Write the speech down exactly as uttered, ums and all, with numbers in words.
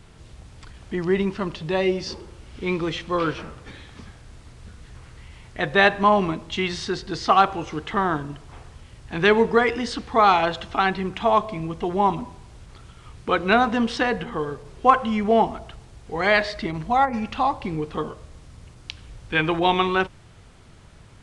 Be reading from today's English version. At that moment, Jesus' disciples returned, and they were greatly surprised to find him talking with a woman. But none of them said to her, "What do you want?" or asked him, "Why are you talking with her?" Then the woman left